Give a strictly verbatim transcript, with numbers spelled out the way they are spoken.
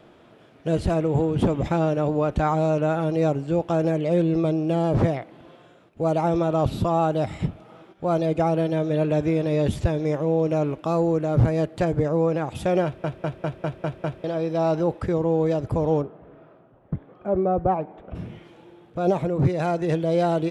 نسأله سبحانه وتعالى أن يرزقنا العلم النافع والعمل الصالح، وأن يجعلنا من الذين يستمعون القول فيتبعون أحسنه إذا ذكروا يذكرون. أما بعد، فنحن في هذه الليالي